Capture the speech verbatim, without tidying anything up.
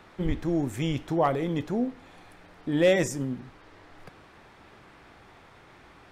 ام اتنين في اتنين على ان اتنين لازم